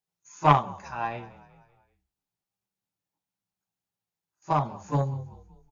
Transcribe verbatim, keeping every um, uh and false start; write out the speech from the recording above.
放开，放风。